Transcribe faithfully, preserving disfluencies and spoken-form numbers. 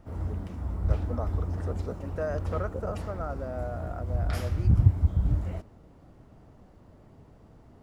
انت اتفرجت اصلا على على على فيجو؟